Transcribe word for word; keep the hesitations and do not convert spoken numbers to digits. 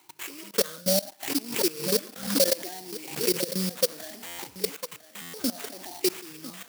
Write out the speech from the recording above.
Iniziamo un giro con le gambe che dormono con la tetappetino.